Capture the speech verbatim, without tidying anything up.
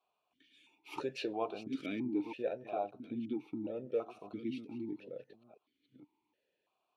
Fritzsche wurde in drei der vier Anklagepunkte von Nürnberg vor Gericht angeklagt.